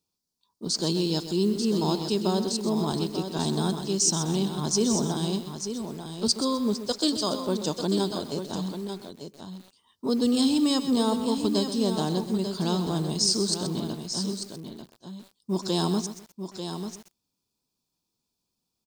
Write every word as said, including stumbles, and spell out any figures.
اس کا یہ یقین کہ موت کے بعد اس کو مالک کائنات کے سامنے حاضر ہونا ہے اس کو مستقل طور پر چوکنا کر دیتا ہے۔ وہ دنیا ہی میں اپنے آپ کو خدا کی عدالت میں کھڑا ہوا محسوس کرنے لگتا ہے۔ وہ قیامت وہ قیامت